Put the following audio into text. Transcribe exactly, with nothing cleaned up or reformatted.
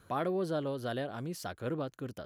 पाडवो जालो जाल्यार आमी साकरभात करतात.